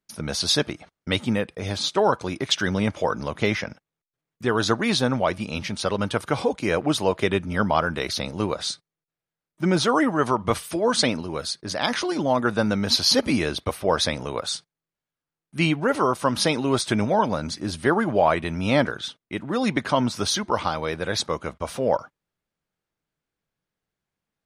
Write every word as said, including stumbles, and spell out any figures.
the Mississippi, making it a historically extremely important location. There is a reason why the ancient settlement of Cahokia was located near modern-day Saint Louis. The Missouri River before Saint Louis is actually longer than the Mississippi is before Saint Louis. The river from Saint Louis to New Orleans is very wide and meanders. It really becomes the superhighway that I spoke of before.